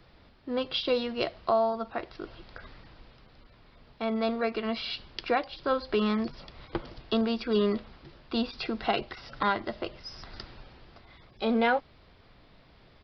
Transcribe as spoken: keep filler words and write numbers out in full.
Make sure you get all the parts of the pig. And then we're going to stretch those bands in between these two pegs on the face. And now